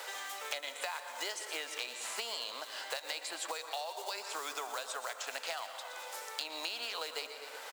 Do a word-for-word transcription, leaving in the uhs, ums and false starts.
And in fact, this is a theme that makes its way all the way through the resurrection account. Immediately they